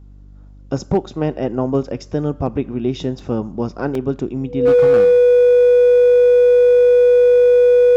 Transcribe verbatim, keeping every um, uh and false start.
A spokesman at Noble's external public relations firm was unable to immediately comment.